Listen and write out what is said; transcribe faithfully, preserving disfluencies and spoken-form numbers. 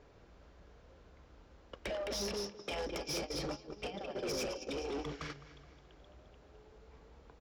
Пес пятый сезон, первая серия.